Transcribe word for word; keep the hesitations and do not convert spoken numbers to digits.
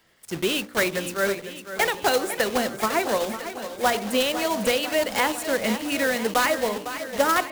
To be, Cravens wrote in a post that went viral, like Daniel, David, Esther, and Peter in the Bible, God